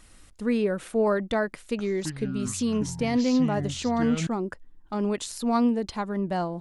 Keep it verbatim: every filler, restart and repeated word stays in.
Three or four dark figures could be seen standing by the shorn trunk on which swung the tavern bell.